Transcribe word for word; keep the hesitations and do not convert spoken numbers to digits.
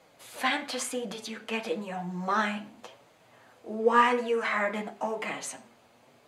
fantasy did you get in your mind while you had an orgasm?